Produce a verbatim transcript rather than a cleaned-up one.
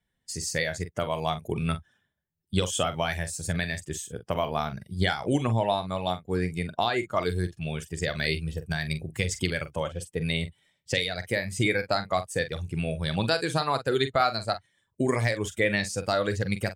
Siis se, ja sitten tavallaan kun jossain vaiheessa se menestys tavallaan jää unholaan, me ollaan kuitenkin aika lyhytmuistisia me ihmiset näin niin kuin keskivertoisesti, niin sen jälkeen siirretään katseet johonkin muuhun. Ja mun täytyy sanoa, että ylipäätänsä urheiluskenessä tai oli se mikä